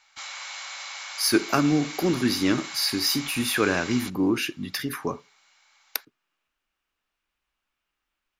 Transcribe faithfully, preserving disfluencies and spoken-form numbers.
Ce hameau condrusien se situe sur la rive gauche du Triffoy.